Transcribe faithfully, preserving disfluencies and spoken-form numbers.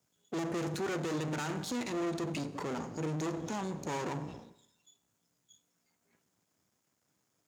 L'apertura delle branchie è molto piccola, ridotta a un poro.